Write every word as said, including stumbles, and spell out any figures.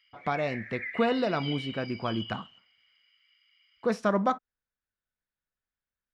apparente, quella è la musica di qualità. Questa roba